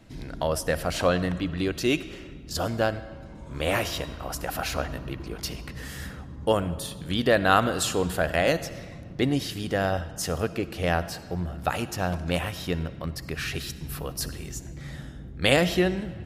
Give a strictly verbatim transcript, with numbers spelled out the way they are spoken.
aus der verschollenen Bibliothek, sondern Märchen aus der verschollenen Bibliothek. Und wie der Name es schon verrät, bin ich wieder zurückgekehrt, um weiter Märchen und Geschichten vorzulesen. Märchen,